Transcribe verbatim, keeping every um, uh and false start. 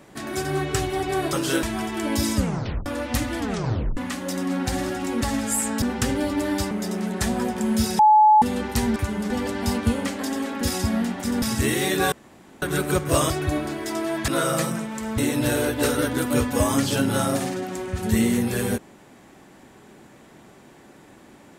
I'm just Dina dara duka panjana Dina